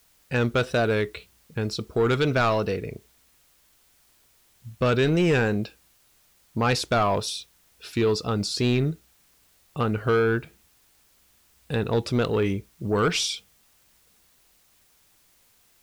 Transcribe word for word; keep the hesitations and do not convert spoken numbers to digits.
empathetic, and supportive and validating. But in the end, my spouse feels unseen, unheard, and ultimately worse.